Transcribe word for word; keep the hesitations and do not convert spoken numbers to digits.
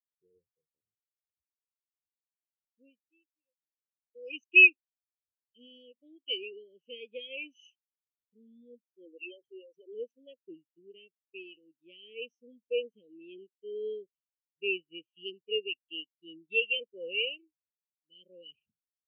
Pues sí, pero es que, ah, ¿cómo te digo? O sea, ya es, ¿cómo podría ser? O sea, no es una cultura, pero ya es un pensamiento desde siempre de que quien llegue al poder va a robar.